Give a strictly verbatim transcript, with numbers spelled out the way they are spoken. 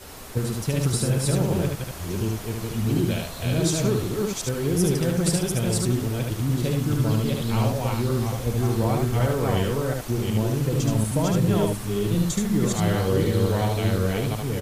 there's a ten percent penalty if you do that. And that's true. There is a ten percent penalty if you take your money out of your, of your Roth I R A with money that you funded into your I R A or Roth I R A.